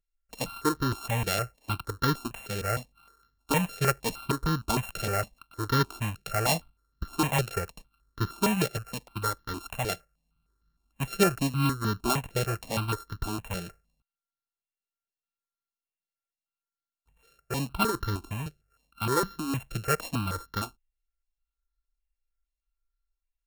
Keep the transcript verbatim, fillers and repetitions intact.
of Super SATA with the basic SATA, then select the Super Base color to go to Color, Display Object, display the object to that base color. This will give you the blank SATA canvas to paint in. In color painting, unless you use Projection Master,